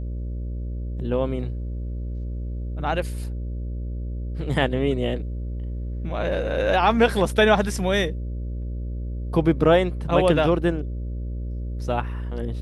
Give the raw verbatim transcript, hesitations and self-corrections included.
اللي هو مين؟ انا عارف. يعني مين يعني؟ ما- يا عم اخلص، تاني واحد اسمه ايه؟ كوبي براينت، هو مايكل ده. جوردن. صح ماشي.